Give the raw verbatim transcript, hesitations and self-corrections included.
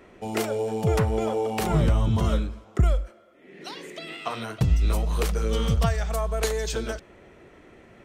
يا مان أنا نوخذ طايح رابريش